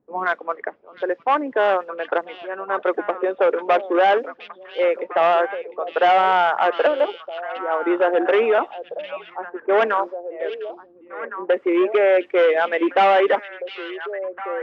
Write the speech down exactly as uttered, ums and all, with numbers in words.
una comunicación telefónica donde me transmitían una preocupación sobre un basural eh, que estaba que se encontraba a Trello y a orillas del río. Así que bueno, eh, decidí que, que ameritaba ir a